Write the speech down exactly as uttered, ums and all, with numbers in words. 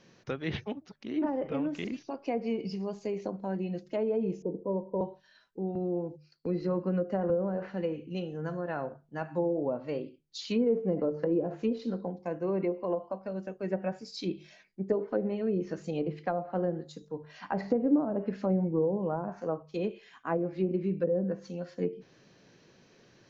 Também junto, que isso? Cara, eu Então, não que sei isso? qual que é de, de vocês São Paulinos, porque aí é isso, ele colocou o, o jogo no telão, aí eu falei, lindo, na moral, na boa, véi, tira esse negócio aí, assiste no computador e eu coloco qualquer outra coisa pra assistir. Então foi meio isso, assim, ele ficava falando, tipo, acho que teve uma hora que foi um roll lá, sei lá o quê, aí eu vi ele vibrando assim, eu falei,